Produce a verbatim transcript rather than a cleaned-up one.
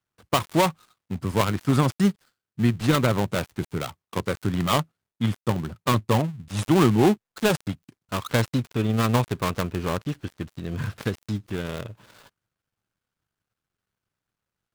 Parfois, on peut voir les choses ainsi, mais bien davantage que cela. Quant à Solima, il semble un temps, disons le mot, classique. Alors classique, Solima, non, c'est pas un terme péjoratif, puisque le cinéma classique... Euh...